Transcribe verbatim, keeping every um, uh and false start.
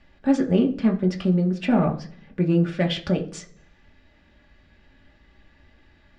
Presently Temperance came in with Charles, bringing fresh plates.